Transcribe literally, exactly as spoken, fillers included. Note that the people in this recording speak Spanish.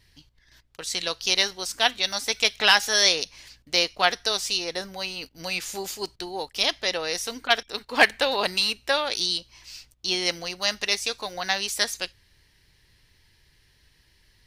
Por si lo quieres buscar. Yo no sé qué clase de, de cuarto, si eres muy, muy fufu tú o qué, pero es un cuarto, un cuarto bonito y, y de muy buen precio con una vista espectacular.